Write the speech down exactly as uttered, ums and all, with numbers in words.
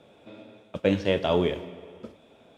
apa yang saya tahu ya.